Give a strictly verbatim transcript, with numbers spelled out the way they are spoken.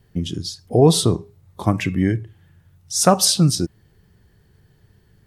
changes also contribute. Substances